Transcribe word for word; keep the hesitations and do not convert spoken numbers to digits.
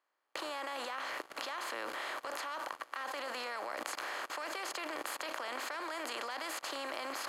Kiana Yafu with Top Athlete of the Year awards. Fourth-year student Sticklin from Lindsay led his team in